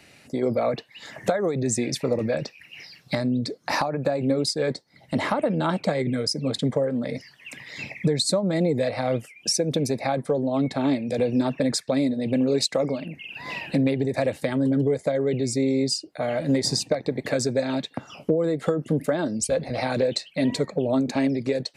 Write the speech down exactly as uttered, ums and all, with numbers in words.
you about thyroid disease for a little bit, and how to diagnose it, and how to not diagnose it, most importantly. There's so many that have symptoms they've had for a long time that have not been explained, and they've been really struggling. And maybe they've had a family member with thyroid disease, uh, and they suspect it because of that, or they've heard from friends that have had it and took a long time to get